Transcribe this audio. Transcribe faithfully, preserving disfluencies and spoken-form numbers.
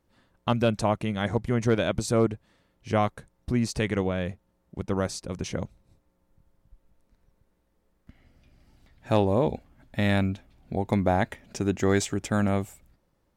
I'm done talking. I hope you enjoy the episode. Jacques, please take it away with the rest of the show. Hello, and welcome back to the joyous return of